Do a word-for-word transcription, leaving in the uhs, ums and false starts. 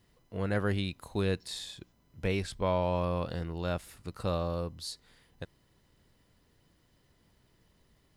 whenever he quit baseball and left the Cubs.